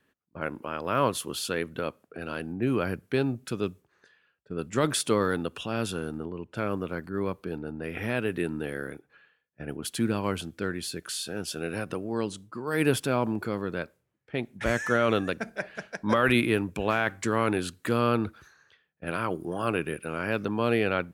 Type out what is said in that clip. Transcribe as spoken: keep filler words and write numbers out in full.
my, my allowance was saved up, and I knew I had been to the to the drugstore in the plaza in the little town that I grew up in, and they had it in there, and, and it was two dollars and thirty-six cents, and it had the world's greatest album cover, that pink background and the Marty in black drawing his gun, and I wanted it, and I had the money, and I